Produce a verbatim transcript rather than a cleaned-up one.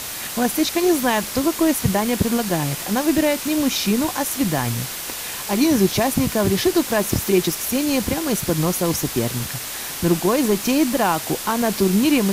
Холостячка не знает, кто какое свидание предлагает. Она выбирает не мужчину, а свидание. Один из участников решит украсть встречу с Ксенией прямо из-под носа у соперника. Другой затеет драку, а на турнире